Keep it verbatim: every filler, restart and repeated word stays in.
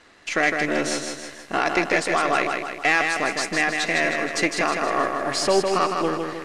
distracting us. Uh, I think that's why like apps like Snapchat or TikTok are, are so popular.